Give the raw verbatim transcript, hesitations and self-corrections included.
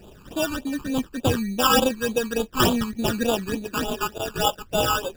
Przewód musi mieć tutaj bardzo dobry timing nagrody, żeby nie nagrody,